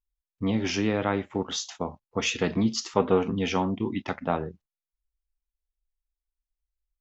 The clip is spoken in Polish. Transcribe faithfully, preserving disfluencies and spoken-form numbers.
Niech żyje rajfurstwo, pośrednictwo do nierządu i tak dalej.